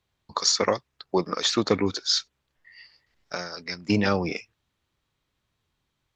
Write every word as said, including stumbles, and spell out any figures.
مكسرات والقشطوطة لوتس. آه جامدين أوي يعني.